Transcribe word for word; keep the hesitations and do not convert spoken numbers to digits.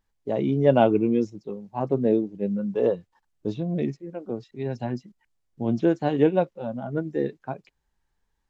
야, 이년아, 그러면서 좀 화도 내고 그랬는데, 요즘은 일찍 이런 거 없이 그냥 잘, 지- 먼저 잘 연락도 안 하는데,